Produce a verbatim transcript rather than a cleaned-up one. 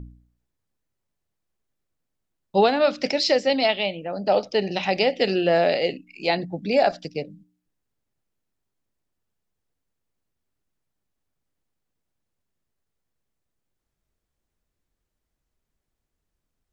هو انا ما بفتكرش اسامي اغاني، لو انت قلت الحاجات ال ال- يعني كوبليه افتكر.